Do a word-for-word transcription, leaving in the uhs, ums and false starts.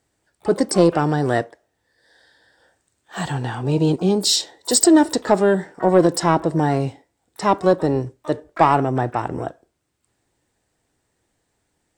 Put the tape on my lip, I don't know, maybe an inch, just enough to cover over the top of my top lip and the bottom of my bottom lip.